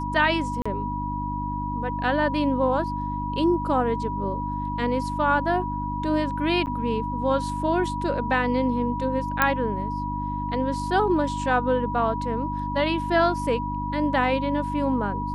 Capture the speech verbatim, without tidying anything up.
chastised him. But Aladdin was incorrigible, and his father, to his great grief, was forced to abandon him to his idleness, and was so much troubled about him that he fell sick and died in a few months.